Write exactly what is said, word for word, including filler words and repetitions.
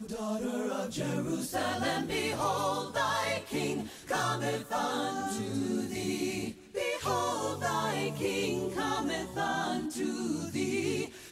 Daughter of Jerusalem, behold thy King cometh unto thee. Behold thy King cometh unto thee.